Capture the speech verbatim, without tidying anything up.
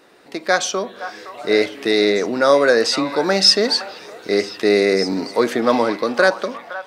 En este caso, este, una obra de cinco meses, este, hoy firmamos el contrato.